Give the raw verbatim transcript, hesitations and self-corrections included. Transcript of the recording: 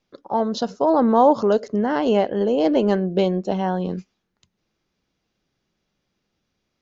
om safolle mooglik nije learlingen binnen te heljen.